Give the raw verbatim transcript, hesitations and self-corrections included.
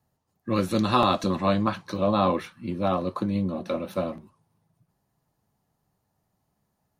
Roedd fy nhad yn rhoi maclo lawr i ddal y cwningod ar y fferm.